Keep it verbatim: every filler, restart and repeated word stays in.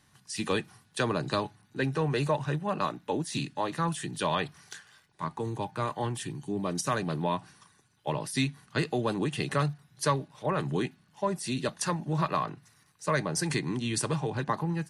此舉將會能夠令到美國喺烏克蘭保持外交存在。白宮國家安全顧問沙利文話，俄羅斯喺奧運會期間就可能會開始入侵烏克蘭。沙利文星期五二月十一號喺白宮一